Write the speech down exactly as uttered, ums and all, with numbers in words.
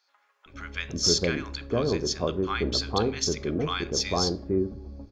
and prevents scale deposits in the pipes of domestic appliances.